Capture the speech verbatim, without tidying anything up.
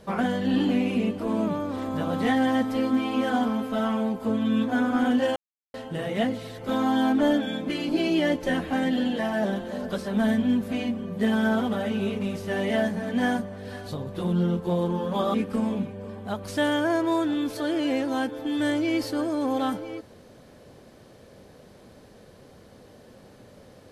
عليكم درجات يرفعكم أعلى لا يشقى من به يتحلى قسما في الدارين سيهنى صوت القرآن أقسام صيغت ميسورة